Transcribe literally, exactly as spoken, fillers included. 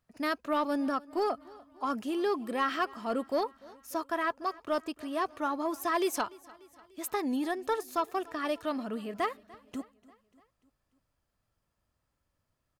घटना प्रबन्धकको अघिल्लो ग्राहकहरूको सकारात्मक प्रतिक्रिया प्रभावशाली छ। यस्ता निरन्तर सफल कार्यक्रमहरू हेर्दा ढुक्क